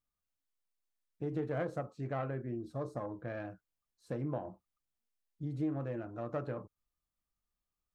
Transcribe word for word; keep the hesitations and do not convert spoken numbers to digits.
你藉著喺十字架裏邊所受嘅死亡，以致我哋能夠得着